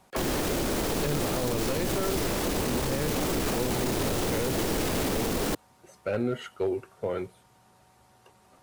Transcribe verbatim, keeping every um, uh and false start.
An hour later, he had the only address Spanish gold coins.